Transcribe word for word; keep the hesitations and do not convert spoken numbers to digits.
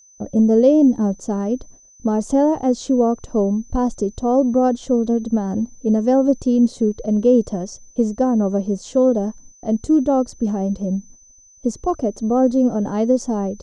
In the lane outside, Marcella, as she walked home, passed a tall, broad-shouldered man in a velveteen suit and gaiters, his gun over his shoulder, and two dogs behind him, his pockets bulging on either side.